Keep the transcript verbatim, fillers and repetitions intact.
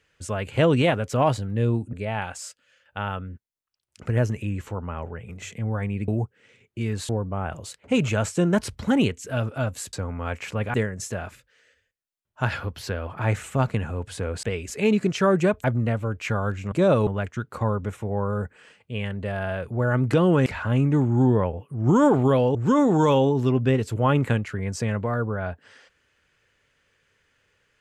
It's like, hell yeah, that's awesome. No gas. Um, but it has an eighty-four mile range, and where I need to go is four miles. Hey, Justin, that's plenty of, of so much, like, there and stuff. I hope so. I fucking hope so. Space. And you can charge up. I've never charged a Go electric car before. And uh, where I'm going, kind of rural. Rural. Rural a little bit. It's wine country in Santa Barbara.